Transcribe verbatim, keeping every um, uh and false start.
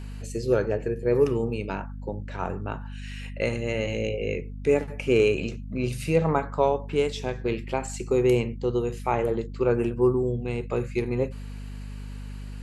stesura di altri tre volumi, ma con calma, eh, perché il, il firmacopie, cioè quel classico evento dove fai la lettura del volume e poi firmi le